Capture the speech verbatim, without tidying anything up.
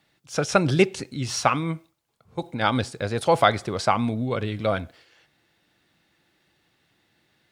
Så sådan lidt i samme hug nærmest. Altså jeg tror faktisk, det var samme uge, og det er ikke løgn.